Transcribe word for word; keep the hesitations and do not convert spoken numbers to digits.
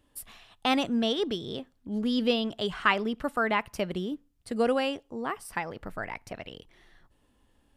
And it may be leaving a highly preferred activity to go to a less highly preferred activity.